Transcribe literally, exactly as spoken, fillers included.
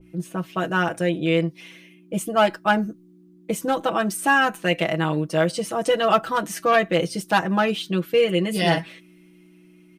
and stuff like that, don't you? And it's like I'm it's not that I'm sad they're getting older, it's just I don't know, I can't describe it. It's just that emotional feeling, isn't yeah. it?